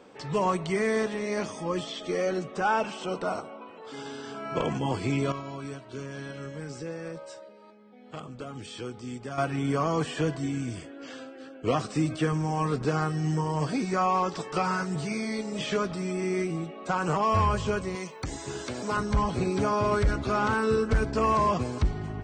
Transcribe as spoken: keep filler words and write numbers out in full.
با گریه خوشگل تر شدم، با ماهیای قرمزت همدم شدی، دریا شدی. وقتی که مردن ماهیات غمگین شدی، تنها شدی. من ماهیای قلب تو